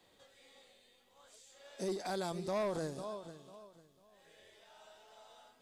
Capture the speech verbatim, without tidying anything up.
ای علمدار